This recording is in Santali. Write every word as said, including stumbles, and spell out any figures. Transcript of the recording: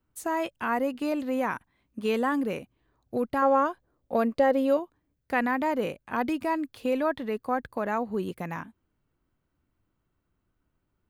ᱢᱤᱛᱥᱟᱭ ᱟᱨᱮᱜᱮᱞ ᱨᱮᱭᱟᱜ ᱜᱮᱞᱟᱝ ᱨᱮ, ᱚᱴᱟᱣᱟ, ᱚᱱᱴᱟᱨᱤᱭᱳ, ᱠᱟᱱᱟᱰᱟ ᱨᱮ ᱟᱹᱰᱤ ᱜᱟᱱ ᱠᱷᱮᱞᱚᱸᱰ ᱨᱮᱠᱚᱨᱰ ᱠᱚᱨᱟᱣ ᱦᱩᱭ ᱟᱠᱟᱱᱟ ᱾